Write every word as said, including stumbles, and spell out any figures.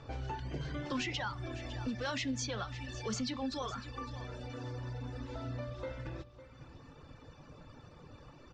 董事长，董事长，你不要生气了，我先去工作了。